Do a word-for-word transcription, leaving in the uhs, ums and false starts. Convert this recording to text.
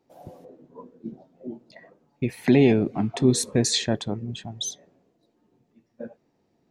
He flew on two Space Shuttle missions.